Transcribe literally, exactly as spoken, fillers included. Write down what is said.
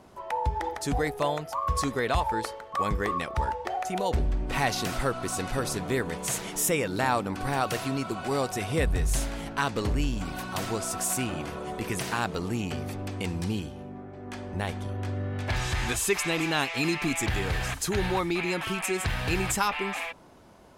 Two great phones, two great offers, one great network. T-Mobile. Passion, purpose, and perseverance. Say it loud and proud like you need the world to hear this. I believe I will succeed because I believe in me. Nike. The six ninety-nine Any Pizza Deals. Two or more medium pizzas, any toppings.